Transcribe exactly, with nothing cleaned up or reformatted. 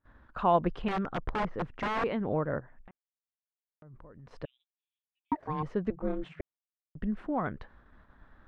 call became a place of joy and order. More important still, the place of the Groom Street had been formed.